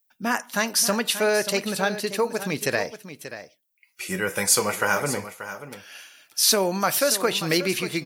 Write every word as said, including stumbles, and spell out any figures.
Matt, thanks so much for taking the time to talk with me today. Peter, thanks so much for having me. So my first question, maybe if you could